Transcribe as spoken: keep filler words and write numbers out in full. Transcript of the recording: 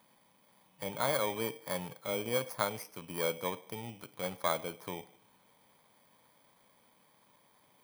and I await an earlier chance to be a doting grandfather too.